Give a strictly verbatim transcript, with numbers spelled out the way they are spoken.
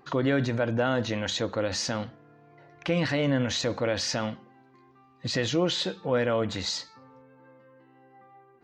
escolheu de verdade no seu coração? Quem reina no seu coração? Jesus ou Herodes?